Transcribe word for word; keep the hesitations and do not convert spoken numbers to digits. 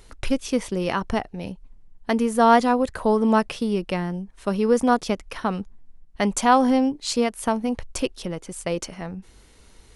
piteously up at me, and desired I would call the Marquis again, for he was not yet come, and tell him she had something particular to say to him.